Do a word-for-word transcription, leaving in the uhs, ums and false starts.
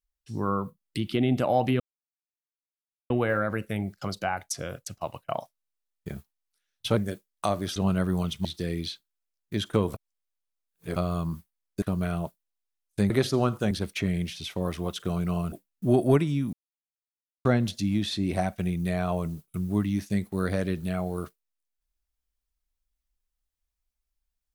we're beginning to all be aware everything comes back to, to public health. Yeah. Something that obviously on everyone's these days is COVID. Um, they come out. I guess the one things have changed as far as what's going on. What, what do you, trends do you see happening now, and, and where do you think we're headed now? We're